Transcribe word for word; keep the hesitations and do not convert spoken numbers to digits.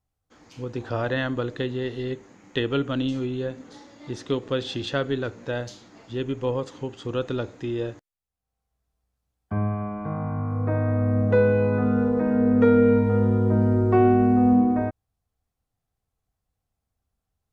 वो दिखा रहे हैं। बल्कि ये एक टेबल बनी हुई है, इसके ऊपर शीशा भी लगता है, ये भी बहुत खूबसूरत लगती है।